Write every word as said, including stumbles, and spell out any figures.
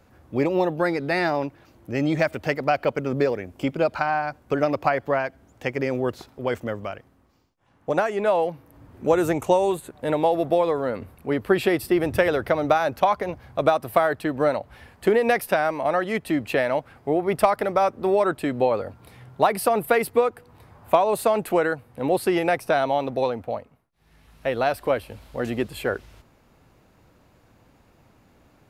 We don't want to bring it down, then you have to take it back up into the building. Keep it up high, put it on the pipe rack, take it in where it's away from everybody. Well, now you know what is enclosed in a mobile boiler room. We appreciate Stephen Taylor coming by and talking about the fire tube rental. Tune in next time on our YouTube channel where we'll be talking about the water tube boiler. Like us on Facebook, follow us on Twitter, and we'll see you next time on The Boiling Point. Hey, last question. Where'd you get the shirt?